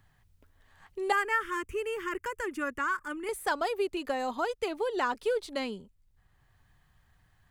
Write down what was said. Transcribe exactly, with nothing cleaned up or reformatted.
નાના હાથીની હરકતો જોતાં અમને સમય વીતી ગયો હોય તેવું લાગ્યું જ નહીં.